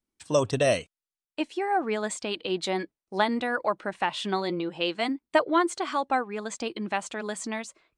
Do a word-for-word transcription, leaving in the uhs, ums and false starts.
flow today. If you're a real estate agent, lender, or professional in New Haven that wants to help our real estate investor listeners